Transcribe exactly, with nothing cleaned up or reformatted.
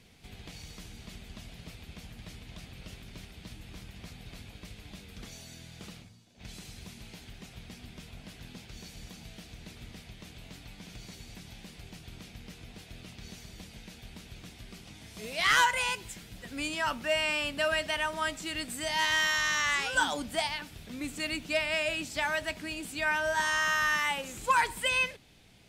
Out it! mean your pain, the way that I want you to die. Slow death, Mister Decay, shower that cleans your life. Forcing